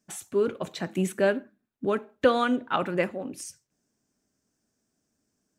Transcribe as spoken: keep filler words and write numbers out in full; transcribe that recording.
Bilaspur of Chhattisgarh were turned out of their homes.